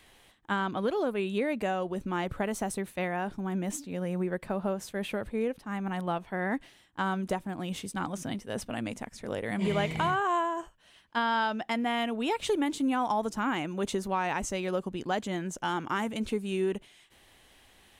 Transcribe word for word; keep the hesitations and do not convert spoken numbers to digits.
um, a little over a year ago with my predecessor, Farah, whom I missed dearly. We were co-hosts for a short period of time, and I love her. Um, definitely, she's not listening to this, but I may text her later and be like, ah. Um, and then we actually mention y'all all the time, which is why I say your local beat legends. Um, I've interviewed